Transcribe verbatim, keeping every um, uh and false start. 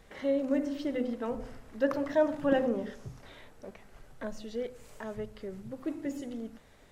Créer, modifier le vivant, doit-on craindre pour l'avenir? Donc, un sujet avec beaucoup de possibilités.